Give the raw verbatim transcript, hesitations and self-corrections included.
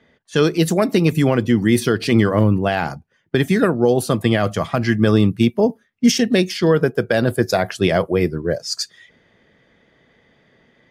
So it's one thing if you want to do research in your own lab, but if you're going to roll something out to one hundred million people, you should make sure that the benefits actually outweigh the risks.